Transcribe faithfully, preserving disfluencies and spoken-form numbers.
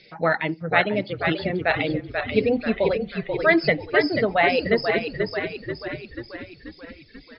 where I'm providing where education, but I'm but giving people, like, people, for instance, this is a way, this way, this way, this way, this way, this way, this way.